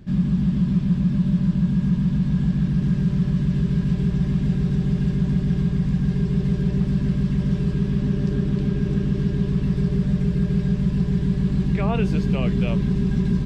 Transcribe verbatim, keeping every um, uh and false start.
God, is this dog dumb?